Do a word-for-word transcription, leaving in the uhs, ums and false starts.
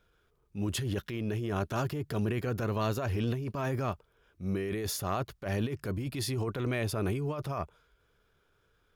مجھے یقین نہیں آتا کہ کمرے کا دروازہ ہل نہیں پائے گا۔ میرے ساتھ پہلے کبھی کسی ہوٹل میں ایسا نہیں ہوا تھا۔